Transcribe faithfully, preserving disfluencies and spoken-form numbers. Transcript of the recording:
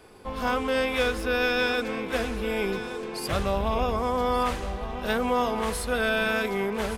همه زندگی سلام امام حسین.